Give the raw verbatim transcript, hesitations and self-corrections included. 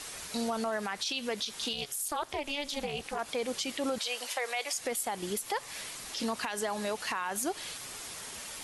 uma normativa de que só teria direito a ter o título de enfermeiro especialista, que no caso é o meu caso,